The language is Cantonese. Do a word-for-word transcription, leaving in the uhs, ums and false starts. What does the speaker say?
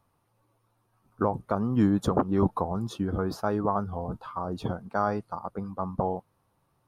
落緊雨仲要趕住去西灣河太祥街打乒乓波